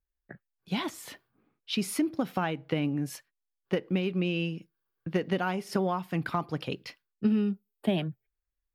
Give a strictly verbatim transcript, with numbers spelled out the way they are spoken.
Yes. She simplified things that made me, that, that I so often complicate. Mm-hmm. Same.